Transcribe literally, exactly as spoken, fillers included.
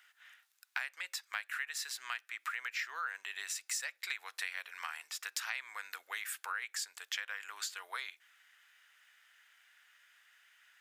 I admit my criticism might be premature, and it is exactly what they had in mind, the time when the wave breaks and the Jedi lose their way.